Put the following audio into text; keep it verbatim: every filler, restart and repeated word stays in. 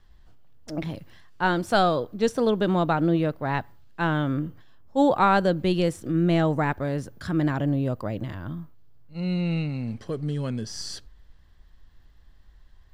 Okay. Um, so just a little bit more about New York rap. Um, who are the biggest male rappers coming out of New York right now? Mm, put me on the spot.